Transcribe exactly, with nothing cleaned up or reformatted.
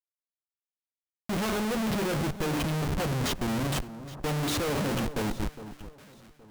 We have a limited education in public schools, when we self-educated.